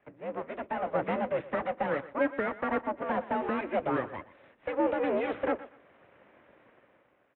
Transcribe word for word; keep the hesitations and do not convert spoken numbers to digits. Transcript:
Desenvolvida pelo governo do Estado pela Força para a população mais idosa. Segundo o ministro,